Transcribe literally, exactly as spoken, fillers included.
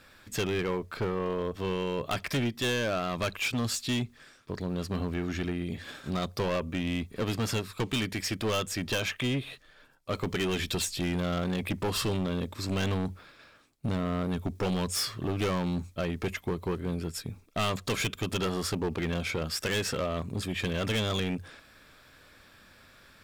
celý rok v aktivite a v akčnosti. Podľa mňa sme ho využili na to, aby, aby sme sa vchopili tých situácií ťažkých ako príležitosti na nejaký posun, na nejakú zmenu, na nejakú pomoc ľuďom a IPčku ako organizácii. A to všetko teda za sebou prináša stres a zvýšený adrenalín.